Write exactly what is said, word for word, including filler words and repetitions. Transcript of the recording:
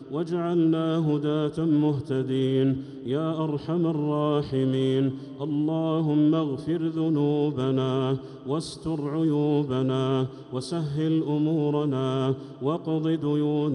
واجعلنا هداة مهتدين يا أرحم الراحمين. اللهم اغفر ذنوبنا واستر عيوبنا وسهل أمورنا واقض ديوننا